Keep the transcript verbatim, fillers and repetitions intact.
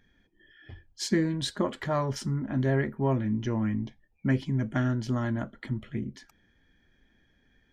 Soon Scott Carlson and Eric Wallin joined, making the band's line-up complete.